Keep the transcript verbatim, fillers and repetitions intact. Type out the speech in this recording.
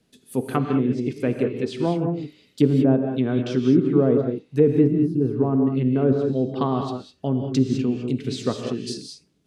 for companies if they get this wrong, given that, you know, to reiterate, their businesses run in no small part on digital infrastructures.